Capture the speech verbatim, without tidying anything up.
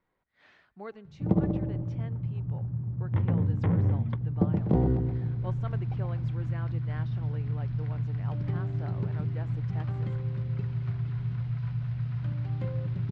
More than two hundred ten people were killed as a result of the violence. While some of the killings resounded nationally, like the ones in El Paso and Odessa, Texas,